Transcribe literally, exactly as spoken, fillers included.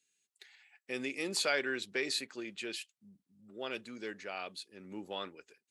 And the insiders basically just want to do their jobs and move on with it.